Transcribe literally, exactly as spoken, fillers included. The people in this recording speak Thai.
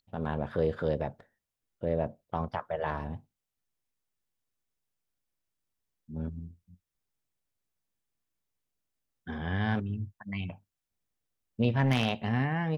ประมาณแบบเคยเคยแบบเคยแบบลองจับเวลาไหมอืมอ่ามีแผนกมีแผนกอ่ามี